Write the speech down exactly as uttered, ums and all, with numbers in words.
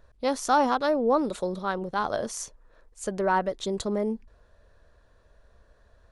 "Yes, I had a wonderful time with Alice," said the rabbit gentleman.